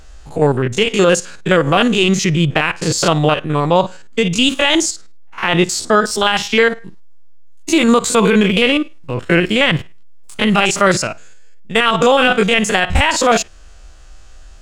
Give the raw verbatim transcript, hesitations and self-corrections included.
or ridiculous. Their run game should be back to somewhat normal. The defense had its spurts last year. Didn't look so good in the beginning, looked good at the end, and vice versa. Now, going up against that pass rush,